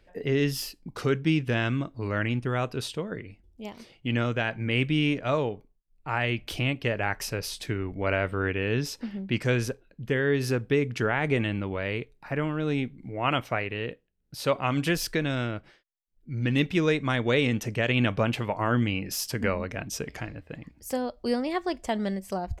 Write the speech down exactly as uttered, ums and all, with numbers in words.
is could be them learning throughout the story. Yeah. You know, that maybe, oh, I can't get access to whatever it is mm-hmm. because there is a big dragon in the way. I don't really want to fight it. So I'm just going to manipulate my way into getting a bunch of armies to go mm-hmm. against it, kind of thing. So we only have like ten minutes left.